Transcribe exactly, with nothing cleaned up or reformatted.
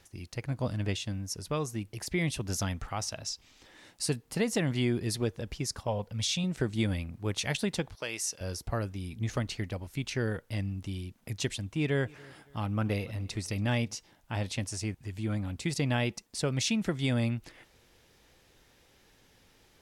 the technical innovations, as well as the experiential design process. So today's interview is with a piece called A Machine for Viewing, which actually took place as part of the New Frontier double feature in the Egyptian Theater on Monday and Tuesday night. I had a chance to see the viewing on Tuesday night. So A Machine for Viewing